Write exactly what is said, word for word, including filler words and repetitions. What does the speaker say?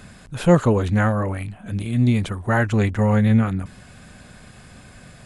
The circle was narrowing, and the Indians were gradually drawing in on them.